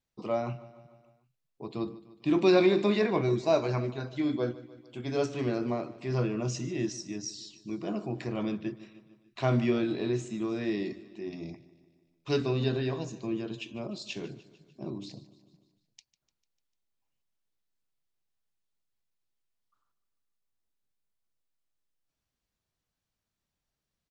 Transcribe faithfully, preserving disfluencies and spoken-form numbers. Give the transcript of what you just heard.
otra, otro tiro. Pues a mí el Tom y Jerry igual me gustaba, me parecía muy creativo, igual. Yo que de las primeras ma- que salieron así, es, y es muy bueno, como que realmente cambió el, el estilo de, de pues, el Tom y Jerry viejo, ese Tom y Jerry ch- nuevo es chévere, me gusta.